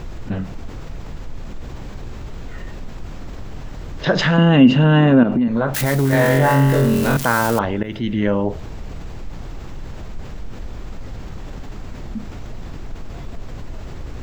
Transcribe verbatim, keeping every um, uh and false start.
นะใช่ใช่ใช่แบบอย่างรักแท้ดูแลยากจนน้ำตาไหลเลยทีเดียว